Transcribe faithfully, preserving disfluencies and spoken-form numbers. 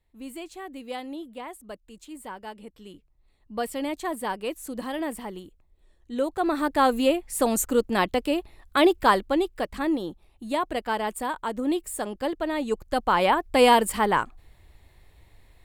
विजेच्या दिव्यांनी गॅसबत्तीची जागा घेतली. बसण्याच्या जागेत सुधारणा झाली. लोकमहाकाव्ये, संस्कृत नाटके आणि काल्पनिक कथांनी या प्रकाराचा आधुनिक संकल्पनायुक्त पाया तयार झाला.